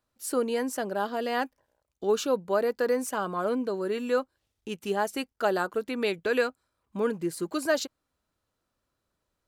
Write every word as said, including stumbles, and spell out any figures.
Smithsonian संग्रहालयांत अश्यो बरे तरेन सांबाळून दवरिल्ल्यो इतिहासीक कलाकृती मेळटल्यो म्हूण दिसूंकच नाशिल्लें.